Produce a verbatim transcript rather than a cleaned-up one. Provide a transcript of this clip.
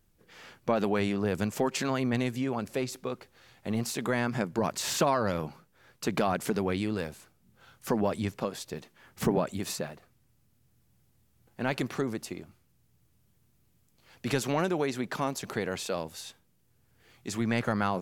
by the way you live. Unfortunately, many of you on Facebook and Instagram have brought sorrow to God for the way you live, for what you've posted, for what you've said. And I can prove it to you. Because one of the ways we consecrate ourselves is we make our mouths